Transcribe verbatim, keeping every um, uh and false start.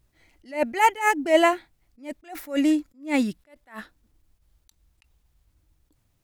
Le Bladagbe la, nye kple Foli míayi ke ta.